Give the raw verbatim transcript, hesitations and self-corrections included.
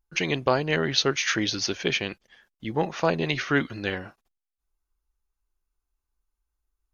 Searching in binary search trees is efficient, you won't find any fruit in there.